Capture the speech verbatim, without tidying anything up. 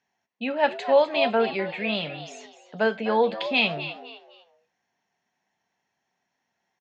You have told me about your dreams, about the old king.